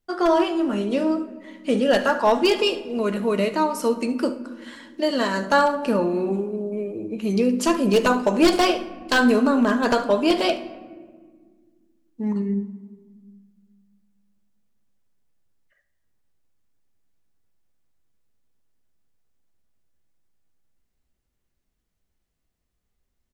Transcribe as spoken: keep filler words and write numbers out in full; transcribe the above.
Tao coi ấy, nhưng mà hình như hình như là tao có viết ý, ngồi hồi đấy tao xấu tính cực nên là tao kiểu hình như chắc hình như tao có viết đấy, tao nhớ mang máng là tao có viết đấy. Ừ.